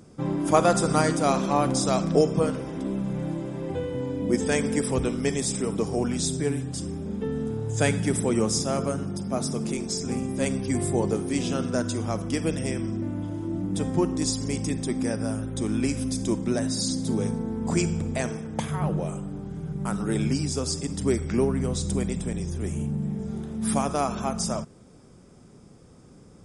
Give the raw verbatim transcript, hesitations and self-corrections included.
Father, tonight our hearts are open. We thank you for the ministry of the Holy Spirit. Thank you for your servant, Pastor Kingsley. Thank you for the vision that you have given him to put this meeting together, to lift, to bless, to equip, empower, and release us into a glorious twenty twenty-three. Father, our hearts are